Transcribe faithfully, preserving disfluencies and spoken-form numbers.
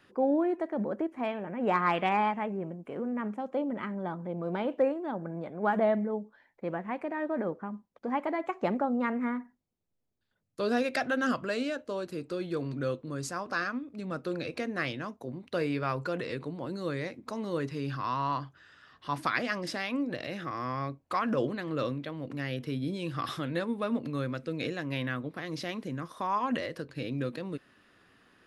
Cuối tới cái bữa tiếp theo là nó dài ra, thay vì mình, kiểu, năm sáu tiếng mình ăn lần thì mười mấy tiếng rồi mình nhịn qua đêm luôn. Thì bà thấy cái đó có được không? Tôi thấy cái đó chắc giảm cân nhanh ha. Tôi thấy cái cách đó nó hợp lý á. Tôi thì tôi dùng được mười sáu tám, nhưng mà tôi nghĩ cái này nó cũng tùy vào cơ địa của mỗi người ấy. Có người thì họ họ phải ăn sáng để họ có đủ năng lượng trong một ngày, thì dĩ nhiên họ nếu với một người mà tôi nghĩ là ngày nào cũng phải ăn sáng thì nó khó để thực hiện được cái